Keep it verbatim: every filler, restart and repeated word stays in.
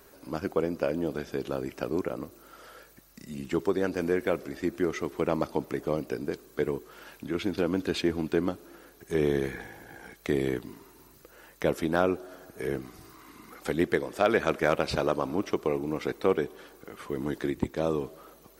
más de cuarenta años desde la dictadura, ¿no? Y yo podía entender que al principio eso fuera más complicado de entender, pero yo sinceramente sí es un tema eh, que, que al final eh, Felipe González, al que ahora se alaba mucho por algunos sectores, fue muy criticado